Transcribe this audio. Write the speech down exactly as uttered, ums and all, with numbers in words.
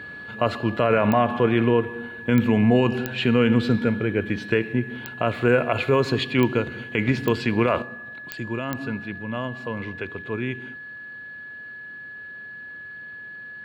ascultarea martorilor într-un mod și noi nu suntem pregătiți tehnic. Aș vrea, aș vrea să știu că există o siguranță, siguranță în tribunal sau în judecătorii